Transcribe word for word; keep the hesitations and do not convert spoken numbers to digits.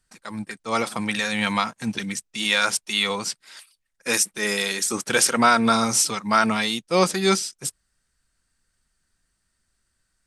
prácticamente toda la familia de mi mamá, entre mis tías, tíos, este, sus tres hermanas, su hermano ahí, todos ellos